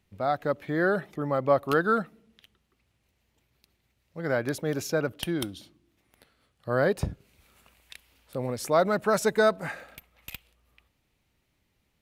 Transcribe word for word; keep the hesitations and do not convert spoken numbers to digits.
Back up here through my buck rigger. Look at that, I just made a set of twos. All right, so I'm going to slide my prusik up.